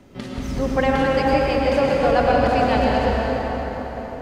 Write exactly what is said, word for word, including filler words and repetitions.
supremamente exigente, sobre todo la parte final.